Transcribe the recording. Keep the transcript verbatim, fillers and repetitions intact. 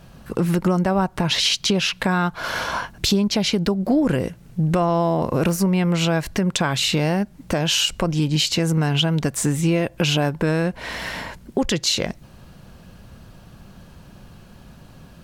wyglądała ta ścieżka pięcia się do góry? Bo rozumiem, że w tym czasie też podjęliście z mężem decyzję, żeby uczyć się.